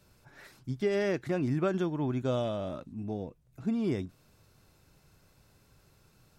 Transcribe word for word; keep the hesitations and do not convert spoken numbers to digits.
이게 그냥 일반적으로 우리가 뭐 흔히 얘기